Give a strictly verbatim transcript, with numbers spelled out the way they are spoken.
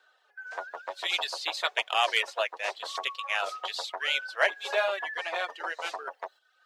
So you just see something obvious like that just sticking out, it just screams, write me down, you're gonna have to remember.